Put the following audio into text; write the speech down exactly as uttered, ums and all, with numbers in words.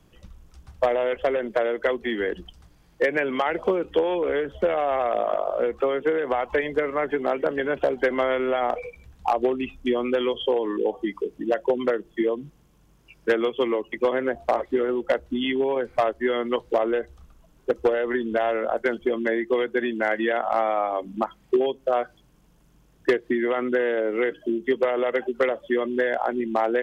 para desalentar el cautiverio. En el marco de todo, esa, de todo ese debate internacional también está el tema de la abolición de los zoológicos y la conversión de los zoológicos en espacios educativos, espacios en los cuales se puede brindar atención médico-veterinaria a mascotas que sirvan de refugio para la recuperación de animales